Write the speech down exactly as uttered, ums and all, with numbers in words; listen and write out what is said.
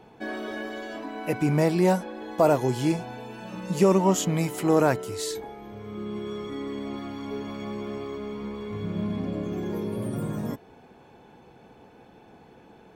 Επιμέλεια, παραγωγή, Γιώργος Νι Φλωράκης.